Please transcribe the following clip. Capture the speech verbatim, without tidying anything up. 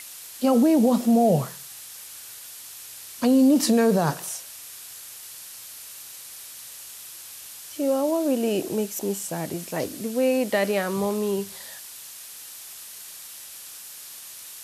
You're way worth more. And you need to know that. Tiwa, what really makes me sad is like the way Daddy and Mommy